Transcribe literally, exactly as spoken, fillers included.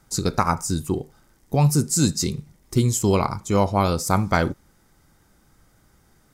这个大制作，光是置景听说啦就要花了三百五十